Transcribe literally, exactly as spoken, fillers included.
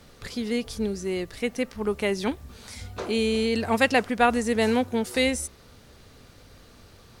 privé qui nous est prêté pour l'occasion. Et en fait, la plupart des événements qu'on fait,